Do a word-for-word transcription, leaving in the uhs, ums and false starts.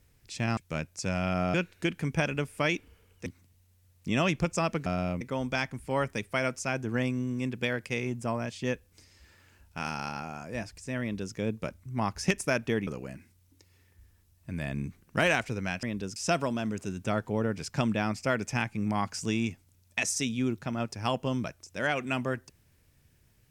challenge, but uh, good, good competitive fight. They, you know, he puts up a uh, going back and forth. They fight outside the ring, into barricades, all that shit. Uh, yeah, Kazarian does good, but Mox hits that dirty for the win. And then right after the match, Kazarian does several members of the Dark Order just come down, start attacking Moxley. S C U to come out to help him, but they're outnumbered.